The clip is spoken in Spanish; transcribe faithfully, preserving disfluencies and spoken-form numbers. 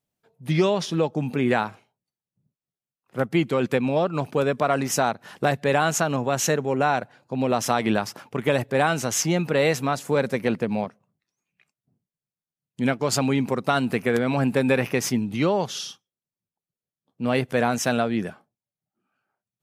Dios lo cumplirá. Repito, el temor nos puede paralizar. La esperanza nos va a hacer volar como las águilas, porque la esperanza siempre es más fuerte que el temor. Y una cosa muy importante que debemos entender es que sin Dios no hay esperanza en la vida.